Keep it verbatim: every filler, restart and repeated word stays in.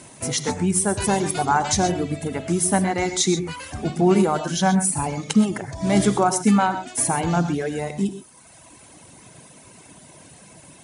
Sjedište pisaca, izdavača, ljubitelja pisane reči, u Puli je održan sajam knjiga. Među gostima sajma bio je i